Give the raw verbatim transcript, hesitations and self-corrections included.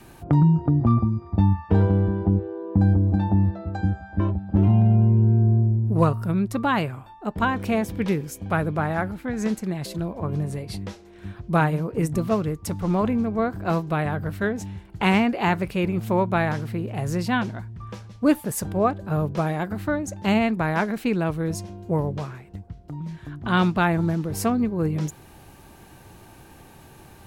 Welcome to Bio, a podcast produced by the Biographers International Organization. Bio is devoted to promoting the work of biographers and advocating for biography as a genre, with the support of biographers and biography lovers worldwide. I'm Bio member Sonia Williams.